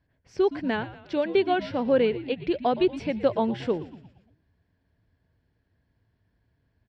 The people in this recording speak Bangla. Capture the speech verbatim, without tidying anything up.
সুখনা চণ্ডীগড় শহরের একটি অবিচ্ছেদ্য অংশ।